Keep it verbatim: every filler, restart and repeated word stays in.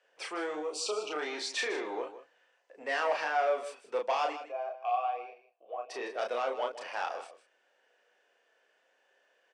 through surgeries to now have the body that I wanted, uh, that I want to have.